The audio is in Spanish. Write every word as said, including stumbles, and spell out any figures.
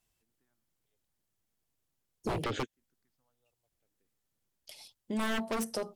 Sí. Entonces siento que eso va a ayudar bastante. No, pues to-